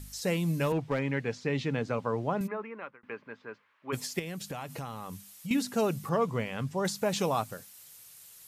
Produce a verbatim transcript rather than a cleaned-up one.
Same no-brainer decision as over one million other businesses with Stamps dot com. Use code PROGRAM for a special offer.